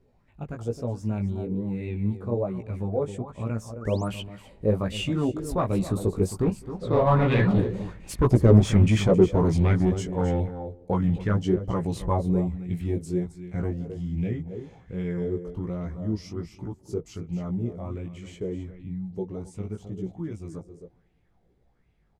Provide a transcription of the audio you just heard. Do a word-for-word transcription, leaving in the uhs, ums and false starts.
A także są z nami Mikołaj Wołosiuk oraz Tomasz Wasiluk. Sława Jezusu Chrystu. Sława na wieki. Spotykamy się dziś, aby porozmawiać o Olimpiadzie Prawosławnej Wiedzy Religijnej, która już wkrótce przed nami, ale dzisiaj w ogóle serdecznie dziękuję za zaproszenie.